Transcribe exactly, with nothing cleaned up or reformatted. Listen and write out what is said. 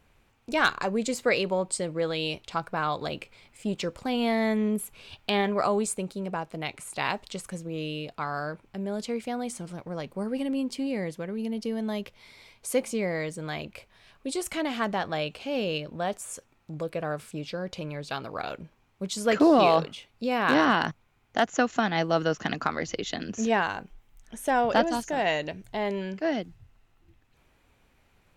yeah, we just were able to really talk about like future plans, and we're always thinking about the next step just because we are a military family. So we're like, where are we going to be in two years? What are we going to do in like six years? And like, we just kind of had that like, hey, let's look at our future ten years down the road, which is like cool. huge. Yeah. Yeah. That's so fun. I love those kind of conversations. Yeah. So That's it was awesome. good. And good.